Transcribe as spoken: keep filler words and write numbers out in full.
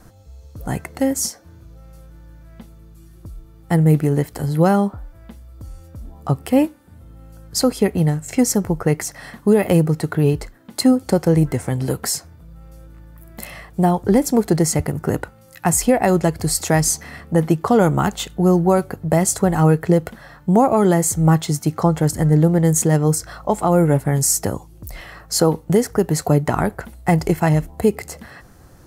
like this, and maybe lift as well. Okay, so here in a few simple clicks we are able to create two totally different looks. Now let's move to the second clip, as here I would like to stress that the color match will work best when our clip more or less matches the contrast and the luminance levels of our reference still. So this clip is quite dark, and if I have picked